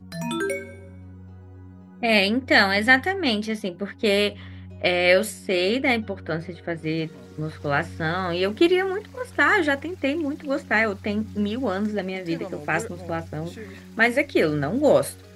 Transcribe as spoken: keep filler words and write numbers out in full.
É, então, exatamente assim, porque é, eu sei da importância de fazer musculação e eu queria muito gostar, já tentei muito gostar. Eu tenho mil anos da minha vida que eu faço musculação, mas é aquilo, não gosto.